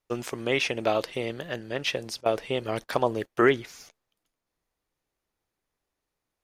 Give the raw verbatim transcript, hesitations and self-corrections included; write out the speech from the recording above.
Information about him and mentions about him are commonly brief.